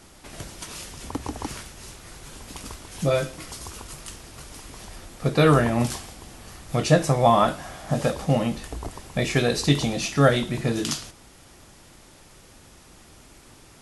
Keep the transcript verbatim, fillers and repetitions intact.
But put that around, which that's a lot at that point. Make sure that stitching is straight because it